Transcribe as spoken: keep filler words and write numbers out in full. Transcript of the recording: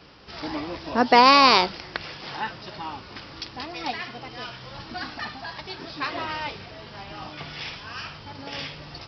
Not bad.